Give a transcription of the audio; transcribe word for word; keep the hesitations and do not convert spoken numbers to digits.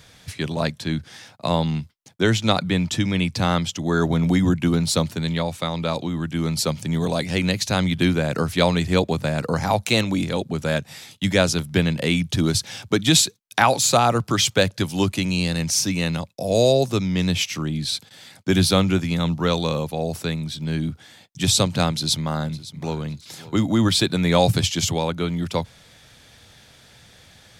if you'd like to. Um, there's not been too many times to where when we were doing something and y'all found out we were doing something, you were like, hey, next time you do that, or if y'all need help with that, or how can we help with that? You guys have been an aid to us. But just outsider perspective, looking in and seeing all the ministries that is under the umbrella of All Things New, just sometimes is mind blowing. We we were sitting in the office just a while ago, and you were talking